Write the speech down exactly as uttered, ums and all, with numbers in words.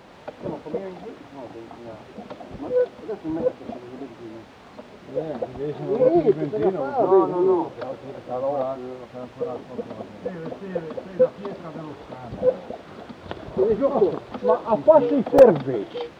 No, come io in giù? No, ma adesso non è che c'è il benzina. Eh, invece non c'è il benzina. No, no, no. C'è ancora Deve essere la pietra dello scambio. Ma a parte i servizi.